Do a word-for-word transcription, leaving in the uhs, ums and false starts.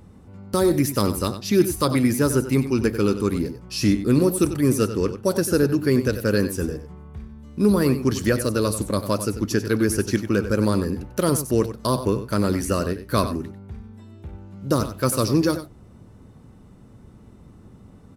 Taie distanța și îți stabilizează timpul de călătorie și, în mod surprinzător, poate să reducă interferențele. Nu mai încurci viața de la suprafață cu ce trebuie să circule permanent: transport, apă, canalizare, cabluri. Dar, ca să ajungi